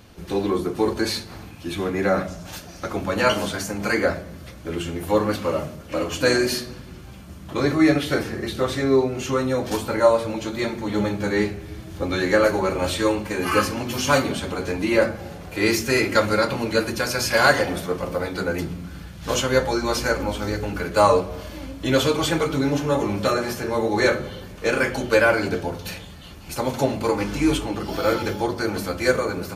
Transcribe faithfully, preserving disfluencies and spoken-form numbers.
en todos los deportes, quiso venir a acompañarnos a esta entrega de los uniformes para, para ustedes. Lo dijo bien usted, esto ha sido un sueño postergado hace mucho tiempo. Yo me enteré cuando llegué a la gobernación que desde hace muchos años se pretendía que este campeonato mundial de chacha se haga en nuestro departamento de Nariño. No se había podido hacer, no se había concretado, y nosotros siempre tuvimos una voluntad en este nuevo gobierno, es recuperar el deporte. Estamos comprometidos con recuperar el deporte de nuestra tierra, de nuestra